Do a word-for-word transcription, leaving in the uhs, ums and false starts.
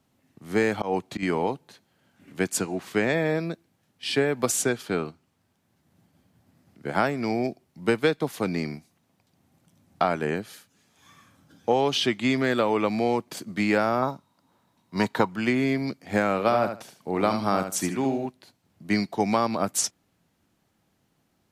והאותיות וצירופיהן שבספר. והיינו בבית אופנים. א', או שג' העולמות בייה מקבלים הערת עולם האצילות במקומם עצמם.